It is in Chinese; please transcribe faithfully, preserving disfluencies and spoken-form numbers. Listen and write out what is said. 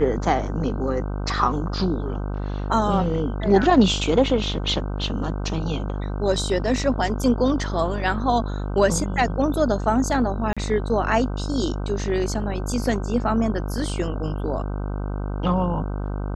在美国常住了。哦、嗯，我不知道你学的是什什什么专业的？我学的是环境工程，然后我现在工作的方向的话是做 I T，、嗯、就是相当于计算机方面的咨询工作。哦，